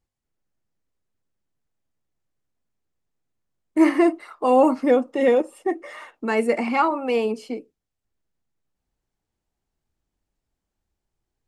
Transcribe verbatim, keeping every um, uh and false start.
Oh, meu Deus. Mas é, realmente,